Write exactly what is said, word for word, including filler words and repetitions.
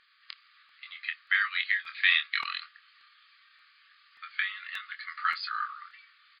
and you could barely hear the fan going. The fan and the compressor are running.